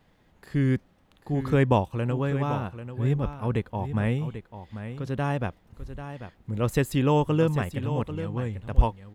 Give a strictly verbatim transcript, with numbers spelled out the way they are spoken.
คือกูเคยบอกแล้วนะเว้ยว่าเฮ้ยแบบเอาเด็กออกไหมก็จะได้แบบเหมือนเราเซตซีโร่ก็เริ่มใหม่กันทั้งหมดเนี่ยเว้ยแต่พอ